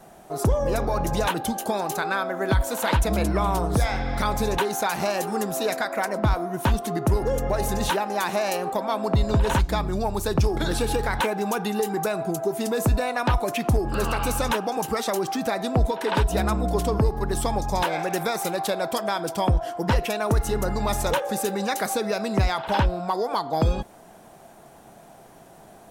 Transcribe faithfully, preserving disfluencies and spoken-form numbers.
Me about the beer me took count and now me relax society me lungs. Yeah. Counting the days ahead. When him say I can't cry about, we refuse to be broke. Boys in this year me ahead and come on with the new music me who almost a joke. Me shake shake a crabby more delay me bank. Kofi me see then I'm a coachy coke. Me start to send me bomb pressure with street I did more coke get and I'm go to rope with the summer con. Me the verse and the channel talk down me tongue. Will be a trainer with him and do myself. If say me nyaka say we are me nyaya pong. My woman gone.